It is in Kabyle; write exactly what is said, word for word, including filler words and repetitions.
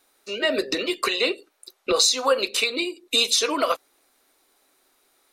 Tenna medden ikelli neɣ siwa nekkini i yettrun ɣef